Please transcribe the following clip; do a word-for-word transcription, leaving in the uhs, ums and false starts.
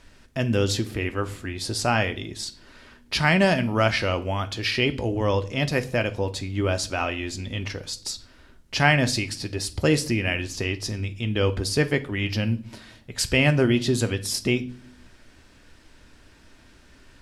and those who favor free societies. China and Russia want to shape a world antithetical to U S values and interests. China seeks to displace the United States in the Indo-Pacific region, expand the reaches of its state